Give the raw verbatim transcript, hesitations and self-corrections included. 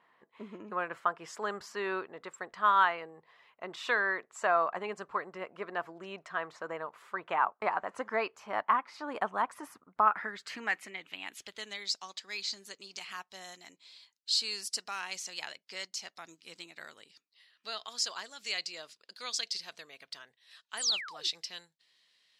Mm-hmm. He wanted a funky slim suit and a different tie and, and shirt. So I think it's important to give enough lead time so they don't freak out. Yeah, that's a great tip. Actually, Alexis bought hers two months in advance, but then there's alterations that need to happen and shoes to buy. So yeah, a good tip on getting it early. Well, also, I love the idea of girls like to have their makeup done. I love Blushington.